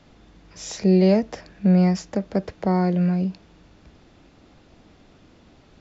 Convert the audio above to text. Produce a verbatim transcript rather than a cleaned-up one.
след место под пальмой